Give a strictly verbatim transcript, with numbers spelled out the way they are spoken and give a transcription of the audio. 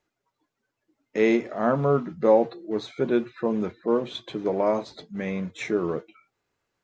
A armoured belt was fitted from the first to the last main turret.